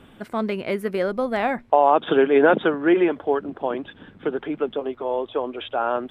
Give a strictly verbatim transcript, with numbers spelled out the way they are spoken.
the funding is available there. Oh, absolutely, and that's a really important point for the people of Donegal to understand.